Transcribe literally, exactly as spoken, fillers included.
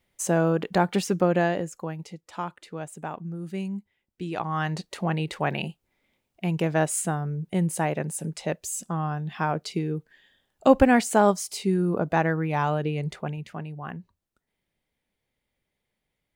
So Doctor Svoboda is going to talk to us about moving beyond twenty twenty and give us some insight and some tips on how to open ourselves to a better reality in twenty twenty-one.